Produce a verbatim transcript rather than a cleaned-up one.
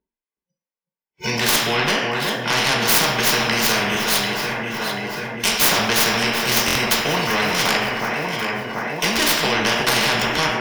In this morning, I have submitted design, submitted in its own right. In this folder, we have the